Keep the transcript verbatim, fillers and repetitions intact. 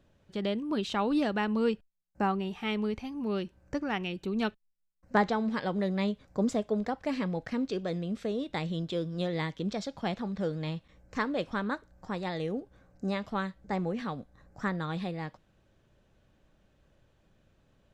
cho đến mười sáu giờ ba mươi vào ngày hai mươi tháng mười, tức là ngày Chủ nhật. Và trong hoạt động lần này cũng sẽ cung cấp các hạng mục khám chữa bệnh miễn phí tại hiện trường như là kiểm tra sức khỏe thông thường nè, khám về khoa mắt, khoa da liễu, nha khoa, tai mũi họng, khoa nội hay là